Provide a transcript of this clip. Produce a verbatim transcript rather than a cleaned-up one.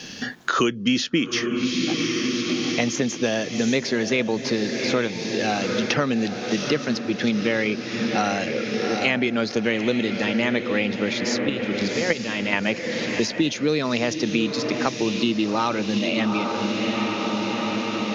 Could be speech. And since the, the mixer is able to sort of uh, determine the, the difference between very uh, ambient noise with a very limited dynamic range versus speech, which is very dynamic, the speech really only has to be just a couple of dB louder than the ambient.